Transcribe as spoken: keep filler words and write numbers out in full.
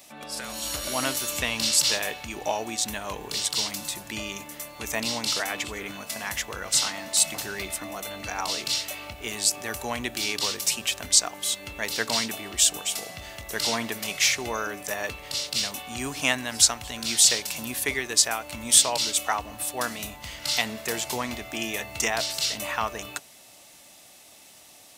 One of the things that you always know is going to be with anyone graduating with an actuarial science degree from Lebanon Valley is they're going to be able to teach themselves, right? They're going to be resourceful. They're going to make sure that, you know, you hand them something, you say, can you figure this out? Can you solve this problem for me? And there's going to be a depth in how they